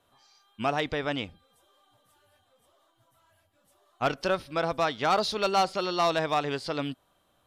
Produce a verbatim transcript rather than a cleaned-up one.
मलहाई पे वञे। हर तरफ़ मरहबा या रसूल अल्लाह सल्लल्लाहु अलैहि वसल्लम।